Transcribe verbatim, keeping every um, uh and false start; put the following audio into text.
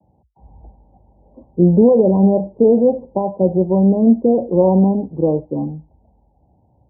Il duo della Mercedes passa agevolmente Romain Grosjean.